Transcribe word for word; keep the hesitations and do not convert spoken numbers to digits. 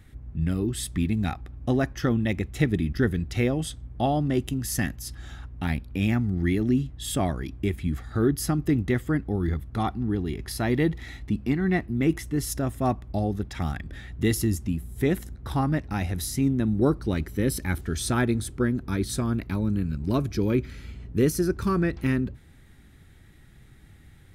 No speeding up. Electronegativity-driven tales, all making sense. I am really sorry if you've heard something different or you have gotten really excited. The internet makes this stuff up all the time. This is the fifth comet I have seen them work like this after Siding Spring, Ison, Elenin, and Lovejoy. This is a comet, and